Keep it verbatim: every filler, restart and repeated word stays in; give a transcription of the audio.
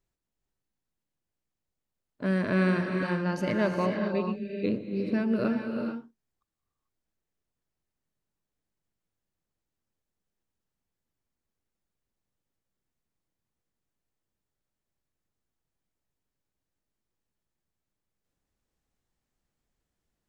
À à là là sẽ là có một cái cái cái khác nữa.